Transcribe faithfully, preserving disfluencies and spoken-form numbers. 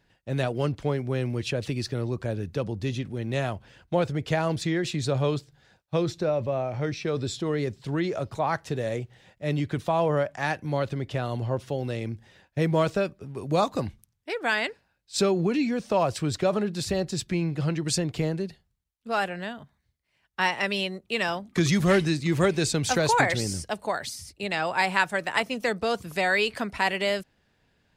and that one-point win, which I think is going to look at a double-digit win now. Martha MacCallum's here. She's the host host of uh, her show, The Story, at three o'clock today, and you could follow her at Martha MacCallum, her full name. Hey, Martha, welcome. Hey, Brian. So what are your thoughts? Was Governor DeSantis being one hundred percent candid? Well, I don't know. I, I mean, you know. Because you've heard this, you've heard there's some stress between them. Of course. You know, I have heard that. I think they're both very competitive.